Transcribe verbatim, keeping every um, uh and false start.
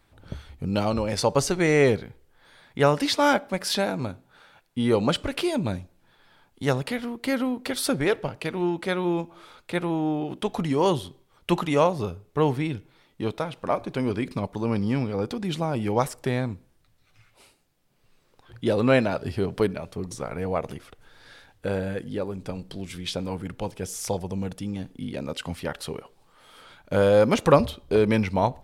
Eu, não, não é só para saber. E ela, diz lá, como é que se chama? E eu, mas para quê, mãe? E ela, quero, quero, quero saber, pá, quero, quero, quero, estou curioso, estou curiosa para ouvir. E eu, estás, pronto, então eu digo, não há problema nenhum. E ela, então diz lá, e eu, ask them. E ela, não é nada. E eu, pois não, estou a gozar, é o ar livre. Uh, e ela, então, pelos vistos, anda a ouvir o podcast de Salvador Martinha e anda a desconfiar que sou eu. Uh, mas pronto, uh, menos mal.